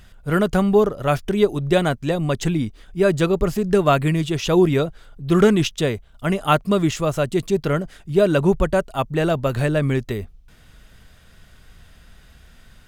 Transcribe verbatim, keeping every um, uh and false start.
रणथंबोर राष्ट्रीय उद्यानातल्या मछली या जगप्रसिद्ध वाघिणीचे शौर्य, दृढनिश्चय आणि आत्मविश्वासाचे चित्रण या लघुपटात आपल्याला बघायला मिळते.